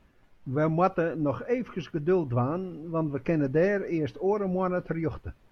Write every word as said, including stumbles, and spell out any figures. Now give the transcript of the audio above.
We moatte noch eefkes geduld dwaan, want we kinne dêr earst oare moanne terjochte.